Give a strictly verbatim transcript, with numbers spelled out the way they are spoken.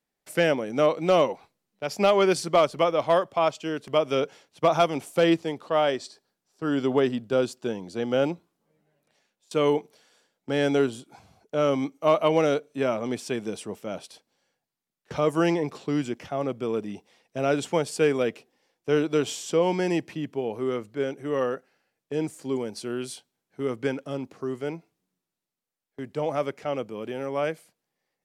family. No, no. That's not what this is about. It's about the heart posture. It's about the it's about having faith in Christ through the way he does things. Amen? So, man, there's, um, I, I want to, yeah, let me say this real fast. Covering includes accountability. And I just want to say, like, there, there's so many people who have been, who are influencers, who have been unproven, who don't have accountability in their life.